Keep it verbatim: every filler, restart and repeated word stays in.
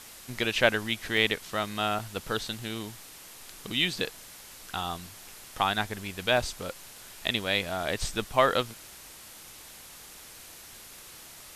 I'm gonna try to recreate it from uh, the person who who used it. Um, probably not gonna be the best, but anyway, uh, it's the part of